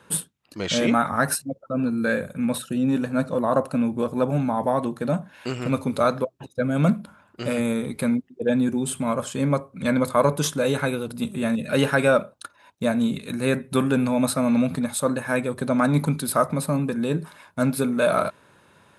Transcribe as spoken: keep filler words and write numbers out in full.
آه، ماشي. مع عكس مثلا ال- المصريين اللي هناك او العرب كانوا اغلبهم مع بعض وكده. مهم. فانا كنت قاعد لوحدي تماما. مهم. آه، كان جيراني روس ما اعرفش ايه، ما يعني ما تعرضتش لاي حاجه غير دي، يعني اي حاجه يعني اللي هي تدل ان هو مثلا انا ممكن يحصل لي حاجه وكده، مع اني كنت ساعات مثلا بالليل انزل